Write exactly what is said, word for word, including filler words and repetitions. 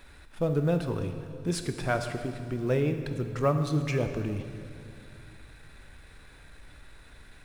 Fundamentally, this catastrophe could be laid to the drums of jeopardy.